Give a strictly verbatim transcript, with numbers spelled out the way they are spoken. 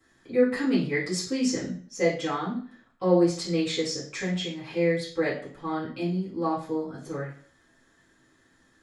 "Your coming here displease him," said John, always tenacious of trenching a hair's breadth upon any lawful authority.